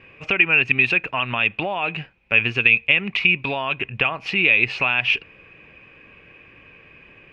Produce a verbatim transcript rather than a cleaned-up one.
thirty minutes of music on my blog by visiting mtblog dot c a slash